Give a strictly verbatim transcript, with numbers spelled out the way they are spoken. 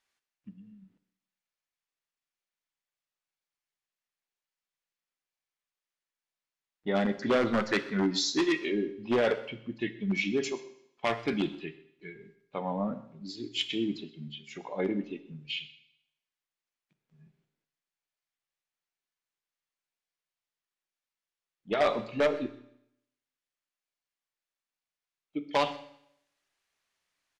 Yani plazma teknolojisi diğer tüplü teknolojiyle çok farklı bir tek, tamamen şey bir teknoloji, çok ayrı bir teknoloji. Ya plaz,